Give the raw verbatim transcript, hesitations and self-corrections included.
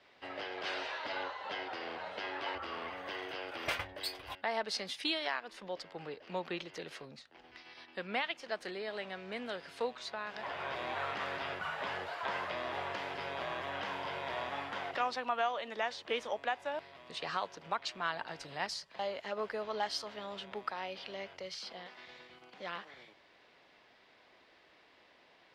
Wij hebben sinds vier jaar het verbod op mobiele telefoons. We merkten dat de leerlingen minder gefocust waren. Je kan zeg maar wel in de les beter opletten. Dus je haalt het maximale uit de les. Wij hebben ook heel veel lesstof in onze boeken eigenlijk. Dus uh, ja.